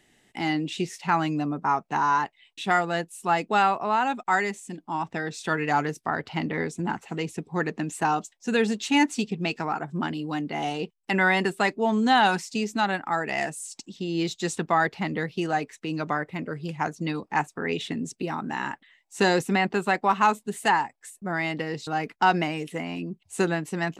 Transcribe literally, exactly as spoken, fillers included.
And she's telling them about that. Charlotte's like, well, a lot of artists and authors started out as bartenders and that's how they supported themselves. So there's a chance he could make a lot of money one day. And Miranda's like, well, no, Steve's not an artist. He's just a bartender. He likes being a bartender. He has no aspirations beyond that. So Samantha's like, well, how's the sex? Miranda's like, amazing. So then Samantha